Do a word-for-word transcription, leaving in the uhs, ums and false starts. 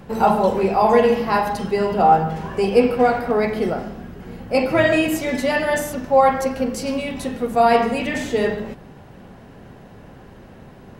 of what we already have to build on, the ICRA curriculum. ICRA needs your generous support to continue to provide leadership